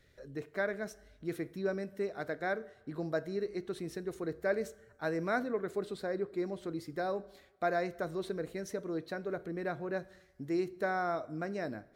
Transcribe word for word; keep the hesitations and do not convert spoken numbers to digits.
descargas y efectivamente atacar y combatir estos incendios forestales, además de los refuerzos aéreos que hemos solicitado para estas dos emergencias, aprovechando las primeras horas de esta mañana.